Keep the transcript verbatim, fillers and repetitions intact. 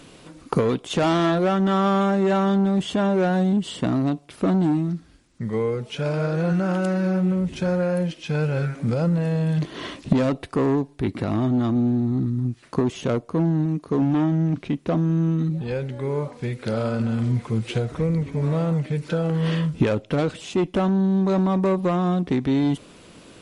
Gocharanaya Nusharai Sharatvane Gocharanaya Nusharai Sharatvane Yat Gopikanam Kushakum Kuman Kitam Yat Gopikanam Kushakum Kuman Kitam Yatarshitam Brahmabhavadibi